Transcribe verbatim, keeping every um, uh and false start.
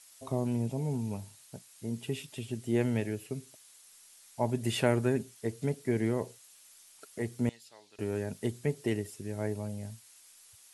kalmıyor, tamam mı? Yani çeşit çeşit yem veriyorsun. Abi dışarıda ekmek görüyor. Ekmeğe saldırıyor yani. Ekmek delisi bir hayvan ya.